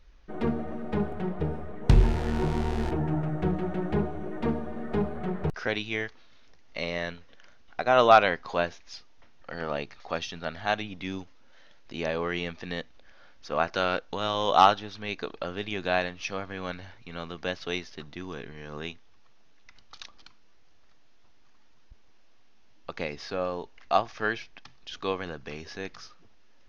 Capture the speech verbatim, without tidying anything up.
Credit here, and I got a lot of requests or like questions on how do you do the Iori Infinite. So I thought, well, I'll just make a, a video guide and show everyone, you know, the best ways to do it, really. Okay, so I'll first just go over the basics.